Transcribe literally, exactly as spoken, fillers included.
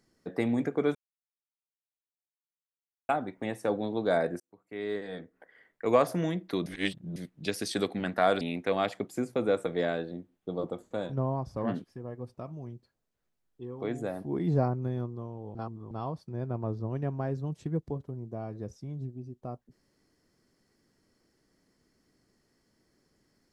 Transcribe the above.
Eu tenho muita curiosidade, sabe, conhecer alguns lugares, porque eu gosto muito de, de assistir documentários, então acho que eu preciso fazer essa viagem. Você bota fé? Nossa, eu acho Hum, que você vai gostar muito. pois Eu é. fui já no, no, na Manaus, né, na Amazônia, mas não tive oportunidade assim de visitar